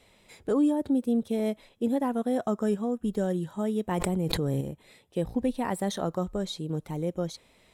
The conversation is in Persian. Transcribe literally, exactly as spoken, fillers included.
به او یاد میدیم که اینها در واقع آگاهی ها و بیداری های بدن توه که خوبه که ازش آگاه باشی، مطلع باش.